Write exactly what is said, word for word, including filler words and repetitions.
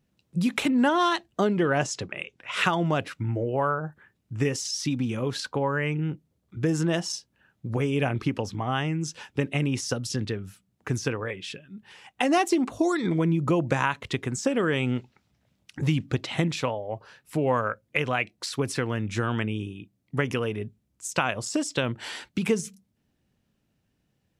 You cannot underestimate how much more this C B O scoring business weighed on people's minds than any substantive consideration. And that's important when you go back to considering the potential for a like Switzerland, Germany regulated style system, because